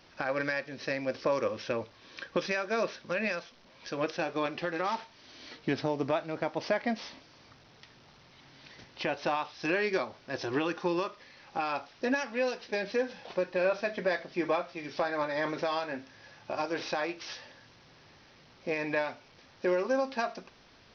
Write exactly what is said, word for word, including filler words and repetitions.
I would imagine same with photos. So we'll see how it goes. But anyhow, so let's uh, go ahead and turn it off. You just hold the button a couple seconds. Shuts off. So there you go. That's a really cool look. Uh, they're not real expensive, but uh, they'll set you back a few bucks. You can find them on Amazon and uh, other sites. And uh, they were a little tough to